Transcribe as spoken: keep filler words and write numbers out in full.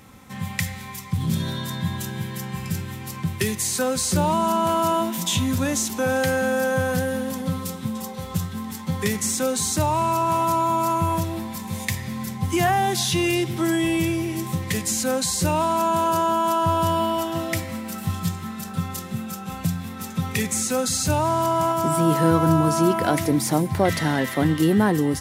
It's so soft, she whispered. It's so soft, yeah, she breathed. It's so soft. It's so soft. Sie hören Musik aus dem Songportal von GEMA Los